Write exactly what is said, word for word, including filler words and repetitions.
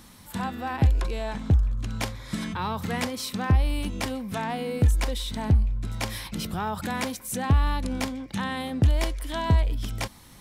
verweilt, yeah. Auch wenn ich schweig, du weißt Bescheid. Ich brauch gar nichts sagen, ein Blick reicht.